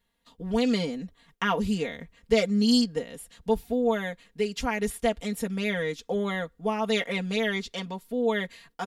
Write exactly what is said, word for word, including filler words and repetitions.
women out here that need this before they try to step into marriage, or while they're in marriage and before a